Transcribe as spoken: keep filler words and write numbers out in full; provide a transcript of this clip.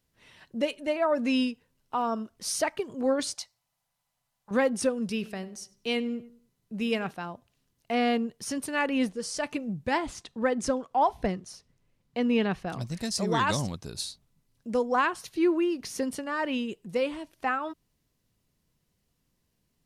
They they are the um, second worst red zone defense in the N F L. And Cincinnati is the second best red zone offense in the N F L. I think I see the where last, you're going with this. The last few weeks, Cincinnati, they have found